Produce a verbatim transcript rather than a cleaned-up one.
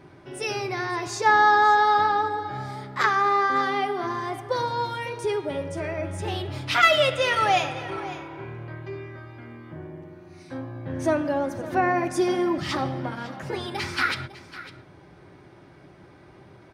In a show, I was born to entertain. How you do it? Some girls prefer to help mom clean. Ha!